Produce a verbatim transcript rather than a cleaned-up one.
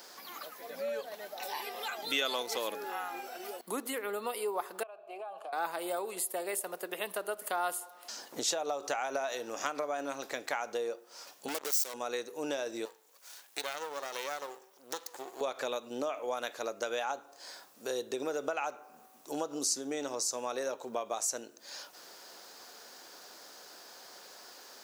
biyo looga soo orday guddi culimo iyo waxgarad deegaanka ah ayaa u istaagay samata bixinta dadkaas insha Allah ta'ala in waxaan rabaa in halkan ka cadeeyo ummadda Soomaaliyeed u naadiyo iraado walaalayaal dadku waa kala nooc waana kala dabeecad degmada Balcad ummad muslimiin oo Soomaaliyeed ku baabacsan